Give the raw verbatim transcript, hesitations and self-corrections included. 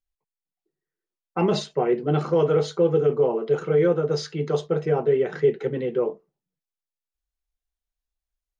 Am ysbaid, mynychodd yr ysgol feddygol a dechreuodd addysgu dosbarthiadau iechyd cymunedol.